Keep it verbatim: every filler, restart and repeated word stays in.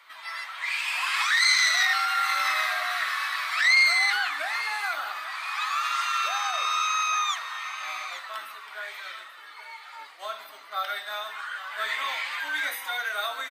Wonderful crowd right now. But you know, before we get started, I always